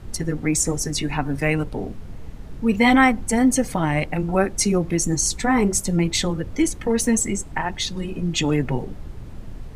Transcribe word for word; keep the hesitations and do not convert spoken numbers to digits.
to the resources you have available. We then identify and work to your business strengths to make sure that this process is actually enjoyable.